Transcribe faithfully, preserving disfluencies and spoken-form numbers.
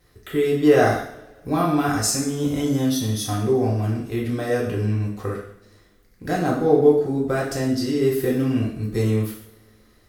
Kra bi a wɔamma asɛm yi anya nsonsuando wɔ wɔn adwumayɛ do no koro. Ghana bɔɔl bɔkuo baatan G A F no mu mpanyinfo